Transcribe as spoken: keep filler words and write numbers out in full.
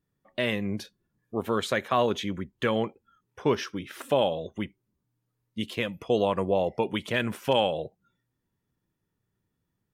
and reverse psychology. We don't push, we fall. We you can't pull on a wall, but we can fall.